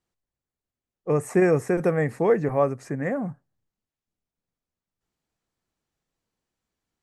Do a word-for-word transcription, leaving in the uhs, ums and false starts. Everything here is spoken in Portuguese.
Você, você também foi de rosa pro cinema?